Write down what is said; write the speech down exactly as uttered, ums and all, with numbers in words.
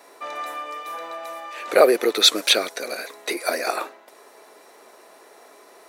Právě proto jsme přátelé, ty a já.